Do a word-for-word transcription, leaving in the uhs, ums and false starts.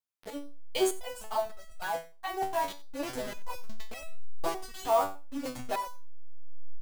ist es auch bereit, eine Reichweite und schaut in den Blau.